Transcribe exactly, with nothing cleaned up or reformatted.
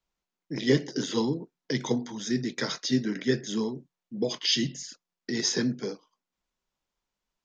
Lietzau est composé des quartiers de Lietzau, Borchtitz et Semper.